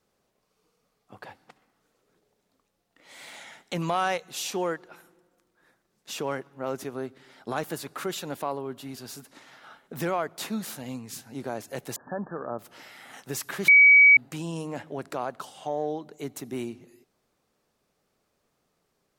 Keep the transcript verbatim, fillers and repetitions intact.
Okay. In my short, short, relatively, life as a Christian, a follower of Jesus, there are two things, you guys, at the center of this Christian being what God called it to be.